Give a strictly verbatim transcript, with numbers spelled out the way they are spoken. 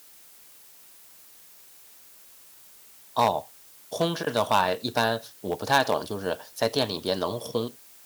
哦，烘制的话，一般我不太懂，就是在店里边能烘